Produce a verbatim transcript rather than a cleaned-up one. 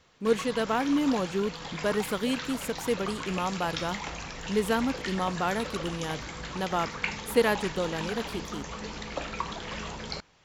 مرشد آباد میں موجود برصغیر کی سب سے بڑی امام بارگاہ نظامت امام باڑہ کی بنیاد نواب سراج الدولہ نے رکھی تھی۔